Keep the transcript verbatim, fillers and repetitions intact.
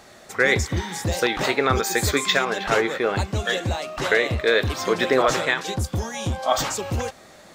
Great. So you've taken on the six week challenge. How are you feeling? Great. Great, good. So what do you think about the camp? Awesome.